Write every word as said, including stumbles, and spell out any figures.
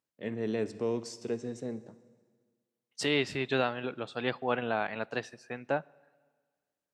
en el Xbox trescientos sesenta. Sí, sí, yo también lo, lo solía jugar en la, en la trescientos sesenta.